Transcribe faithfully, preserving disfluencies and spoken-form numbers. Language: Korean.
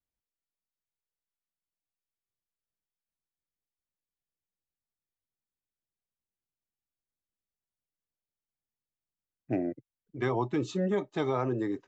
음. 내가 어떤 심리학자가 하는 얘기